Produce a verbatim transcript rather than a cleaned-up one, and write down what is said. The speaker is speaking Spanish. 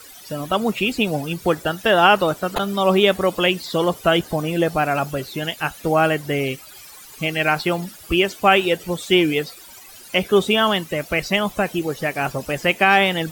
Se nota muchísimo. Importante dato, esta tecnología de ProPlay solo está disponible para las versiones actuales de generación P S cinco y Xbox Series. Exclusivamente, P C no está aquí por si acaso. P C cae en el